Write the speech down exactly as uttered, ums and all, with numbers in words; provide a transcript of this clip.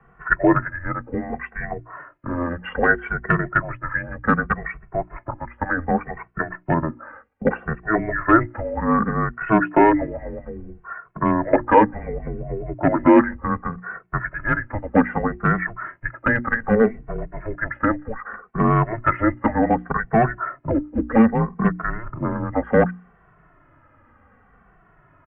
Claro que dizer com um destino uh, de excelência, quer em termos de vinho, quer em termos de outros produtos também. Nós nos temos para oferecer. É um evento uh, que já está no, no, no, uh, marcado no, no, no calendário de, de, de Vidigueira e todo o Baixo Alentejo e que tem atraído ao longo dos últimos tempos uh, muita gente também ao nosso território, o que leva a que uh, não só